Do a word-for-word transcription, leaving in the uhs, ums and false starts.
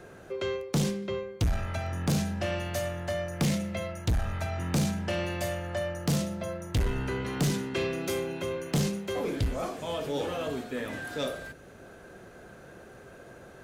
하고 있는 거야? 어, 지금 돌아가고 있대요. 자.